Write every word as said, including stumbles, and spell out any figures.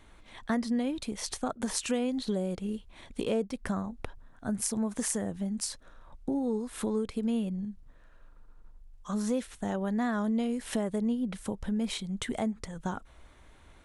and noticed that the strange lady, the aide-de-camp, and some of the servants all followed him in, as if there were now no further need for permission to enter that